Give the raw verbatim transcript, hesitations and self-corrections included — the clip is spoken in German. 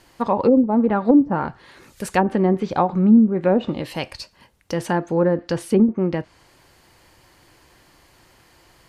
auch irgendwann wieder runter. Das Ganze nennt sich auch Mean Reversion Effekt. Deshalb wurde das Sinken der